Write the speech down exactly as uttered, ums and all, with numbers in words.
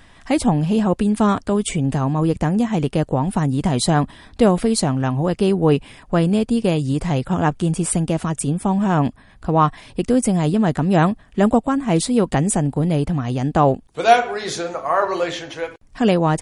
喺從氣候變化到全球貿易等一系列嘅廣泛議題上，都有非常良好嘅機會為呢啲嘅議題確立建設性嘅發展方向。佢話，亦都正係因為咁樣，兩國關係需要謹慎管理同埋引導。克里話，